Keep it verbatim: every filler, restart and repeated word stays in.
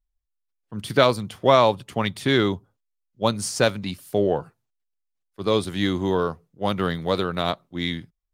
From two thousand twelve to twenty-two, one seventy-four. For those of you who are wondering whether or not we